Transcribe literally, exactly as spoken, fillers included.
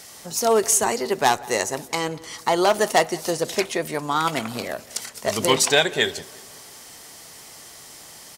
I'm so excited about this, and, and I love the fact that there's a picture of your mom in here. That the book's dedicated to you.